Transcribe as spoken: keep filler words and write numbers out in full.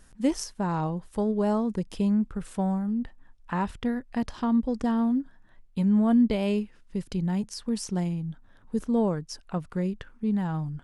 This vow full well the king performed, after at Humbledown in one day fifty knights were slain, with lords of great renown.